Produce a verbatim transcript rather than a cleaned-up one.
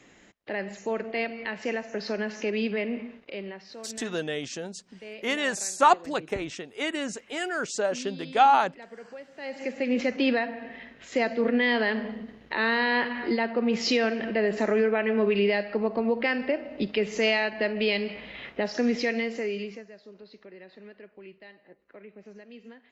transporte hacia las personas que viven en la zona to the nations. It is supplication. It is intercession to God. La propuesta es que esta iniciativa sea turnada a la Comisión de Desarrollo Urbano y Movilidad como convocante y que sea también las comisiones edilicias de asuntos y coordinación metropolitana, corrijo, esa es la misma.